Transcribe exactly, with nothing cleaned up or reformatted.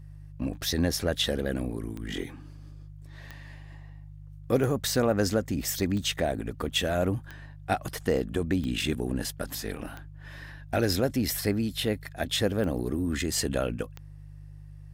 mu přinesla červenou růži. Odhopsala ve zlatých střevíčkách do kočáru a od té doby ji živou nespatřil. Ale zlatý střevíček a červenou růži si dal do